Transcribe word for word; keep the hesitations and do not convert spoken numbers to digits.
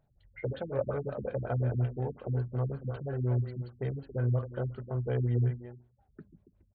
Später bearbeitete er den Entwurf eines neuen Verteidigungssystems an der Nordgrenze von Belgien.